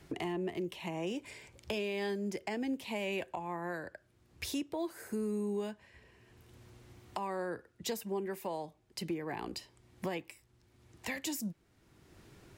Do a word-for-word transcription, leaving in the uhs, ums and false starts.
M and K. And M and K are people who are just wonderful to be around. Like, they're just